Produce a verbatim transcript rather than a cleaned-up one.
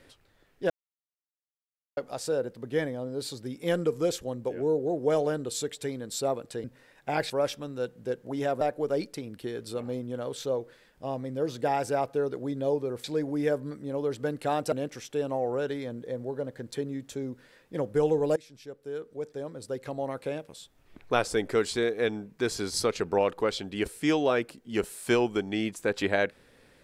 Yeah, I said at the beginning, I mean, this is the end of this one, but yeah. we're we're well into sixteen and seventeen. Actually, freshmen that that we have back with eighteen kids. I mean, you know, so I mean, there's guys out there that we know that are we have, you know, there's been content interest in already, and and we're going to continue to, you know, build a relationship there with them as they come on our campus. Last thing, Coach, and this is such a broad question. Do you feel like you filled the needs that you had?